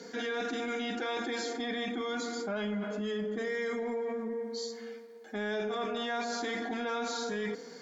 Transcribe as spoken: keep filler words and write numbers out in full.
et in unitate Spiritus Sancti Deus, per omnia saecula saecula.